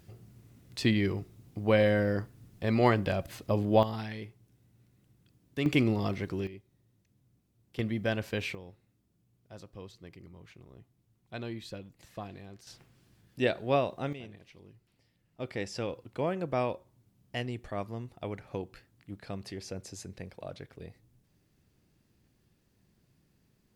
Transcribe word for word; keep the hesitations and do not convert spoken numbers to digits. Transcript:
to you where, and more in depth, of why thinking logically can be beneficial as opposed to thinking emotionally? I know you said finance. Yeah, well, I mean, financially. Okay, so going about any problem, I would hope you come to your senses and think logically.